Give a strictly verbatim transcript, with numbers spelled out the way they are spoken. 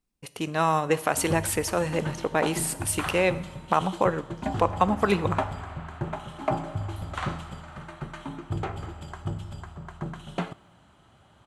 Destino de fácil acceso desde nuestro país. Así que vamos por, por- vamos por Lisboa.